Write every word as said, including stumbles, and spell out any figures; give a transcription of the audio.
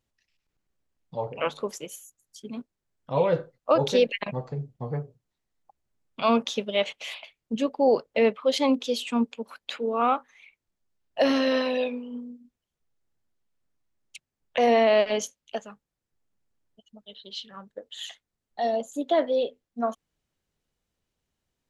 Ok. Genre, je trouve que c'est stylé. Ah ouais, Ok, ok, ben, ok, ok. ok, bref. Du coup, euh, prochaine question pour toi. Euh, euh, attends, laisse-moi réfléchir un peu. Euh, si t'avais... Non.